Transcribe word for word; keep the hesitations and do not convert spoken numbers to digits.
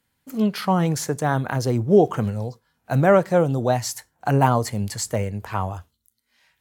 Rather than trying Saddam as a war criminal, America and the West allowed him to stay in power.